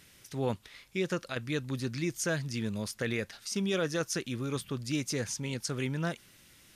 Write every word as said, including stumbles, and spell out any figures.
И этот обет будет длиться девяносто лет. В семье родятся и вырастут дети, сменятся времена